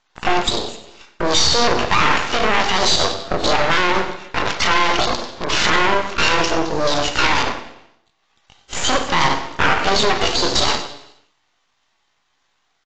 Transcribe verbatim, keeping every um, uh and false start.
thirties, we assume that our civilization would be alone and thriving in five thousand years' time. Since then, our vision of the future